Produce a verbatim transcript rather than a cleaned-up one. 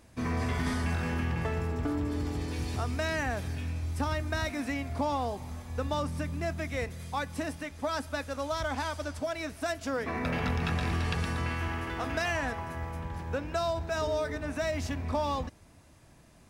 A man Time magazine called the most significant artistic prospect of the latter half of the twentieth century. A man the Nobel organization called